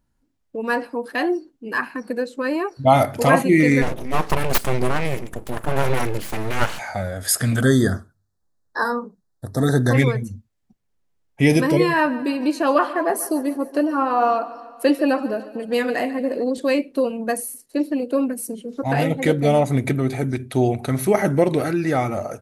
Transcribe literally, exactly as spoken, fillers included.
وملح وخل نقعها كده شوية. بع- وبعد بتعرفي كده تعملي الطريقة الاسكندراني؟ كنت باكلها يعني عند الفلاح آه، في اسكندرية. اه، الطريقة الجميلة حلوة دي. دي. هي دي ما الطريقة. هي بي- بيشوحها بس وبيحط لها فلفل اخضر، مش بيعمل اي حاجة، وشوية توم بس، فلفل وتوم بس، مش بيحط عمال اي حاجة الكبدة، أنا تانية. أعرف إن الكبدة بتحب التوم. كان في واحد برضو قال لي على